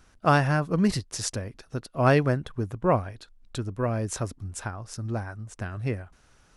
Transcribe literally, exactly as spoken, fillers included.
I have omitted to state that I went with the bride to the bride's husband's house and lands down here.